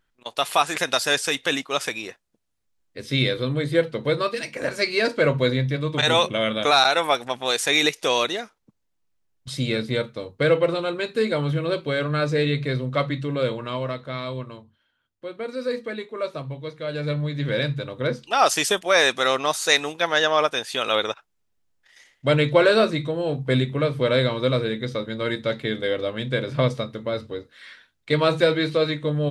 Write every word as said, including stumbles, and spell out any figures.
No está fácil sentarse a ver seis películas seguidas. Eh, Sí, eso es muy cierto. Pues no tienen que ser seguidas, pero pues sí entiendo tu punto, Pero, la verdad. claro, para, para poder seguir la historia. Sí, es cierto. Pero personalmente, digamos, si uno se puede ver una serie que es un capítulo de una hora cada uno, pues verse seis películas tampoco es que vaya a ser muy diferente, ¿no crees? No, sí se puede, pero no sé, nunca me ha llamado la atención, la verdad. Bueno, ¿y cuáles así como películas fuera, digamos, de la serie que estás viendo ahorita que de verdad me interesa bastante para después? ¿Qué más te has visto así como